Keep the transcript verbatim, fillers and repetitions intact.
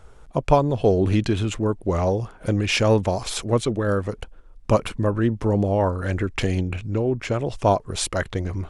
Upon the whole, he did his work well, and Michel Voss was aware of it, but Marie Bromar entertained no gentle thought respecting him.